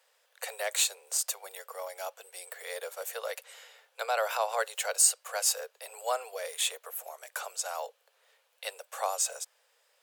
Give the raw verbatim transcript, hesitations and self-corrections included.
connections to when you're growing up and being creative. I feel like no matter how hard you try to suppress it, in one way, shape, or form, it comes out in the process.